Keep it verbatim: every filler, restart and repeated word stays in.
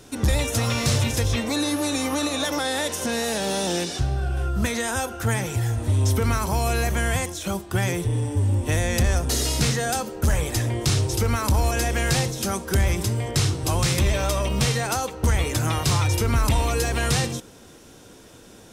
Dancing, she said she really, really, really like my accent. Major upgrade, spend my whole life in retrograde. Yeah, yeah. Major upgrade, spend my whole life in retrograde. Oh yeah, major upgrade, uh-huh. Spend my whole life in retrograde.